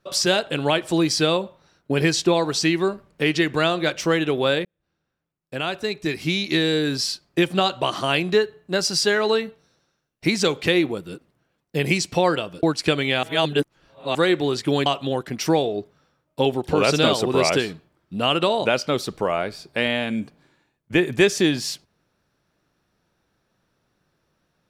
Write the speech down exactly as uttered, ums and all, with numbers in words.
upset, and rightfully so, when his star receiver, A J. Brown, got traded away. And I think that he is, if not behind it necessarily, he's okay with it. And he's part of it. Reports coming out. Uh, Vrabel is going to have a lot more control over personnel well, no with his team. Not at all. That's no surprise. And th- this is